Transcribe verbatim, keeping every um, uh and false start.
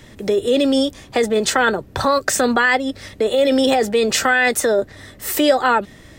The enemy has been trying to punk somebody. The enemy has been trying to fill our